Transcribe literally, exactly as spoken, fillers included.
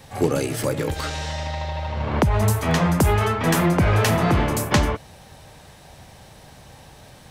Korai fagyok.